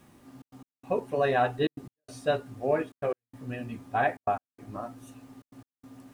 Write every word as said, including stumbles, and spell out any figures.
Hopefully I didn't just set the voice coding community back by a few months.